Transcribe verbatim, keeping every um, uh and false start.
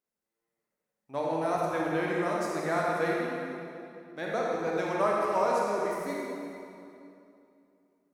Not long after, there were nudie runs in the Garden of Eden. Remember? There were no clothes and they would be fit.